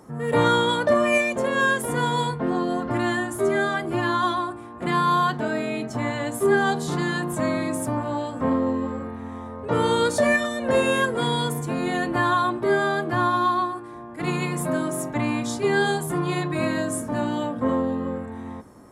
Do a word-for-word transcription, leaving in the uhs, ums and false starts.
Radujte sa, o kresťania, radujte sa všetci spolu. Božia milosť je nám daná, Kristus prišiel z nebies dolu.